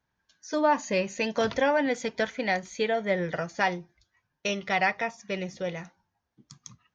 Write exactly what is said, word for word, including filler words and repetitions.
Su base se encontraba en el sector financiero de El Rosal, en Caracas, Venezuela.